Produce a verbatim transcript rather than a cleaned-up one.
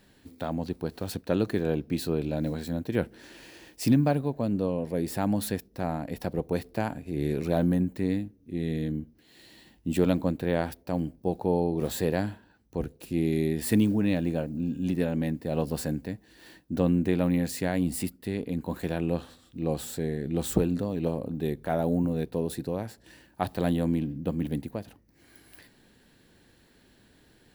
Estábamos dispuestos a aceptar lo que era el piso de la negociación anterior. Sin embargo, cuando revisamos esta, esta propuesta, eh, realmente eh, yo la encontré hasta un poco grosera, porque se ningunea literalmente a los docentes, donde la universidad insiste en congelar los, los, eh, los sueldos de, los, de cada uno de todos y todas hasta el año dos mil veinticuatro.